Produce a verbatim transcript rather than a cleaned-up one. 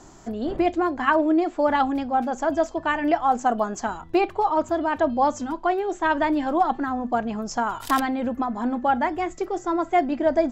अनि पेटमा घाउ हुने फोरा हुने गर्दछ जसको कारणले अल्सर बन्छ। पेटको अल्सरबाट बच्न कयौं सावधानीहरू अपनाउनु पर्ने हुन्छ। सामान्य रूपमा भन्नुपर्दा ग्यास्ट्रिकको समस्या बिग्रदै